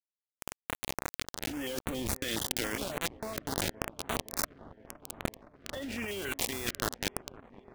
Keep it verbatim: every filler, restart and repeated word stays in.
The airplane stays first. Engineers being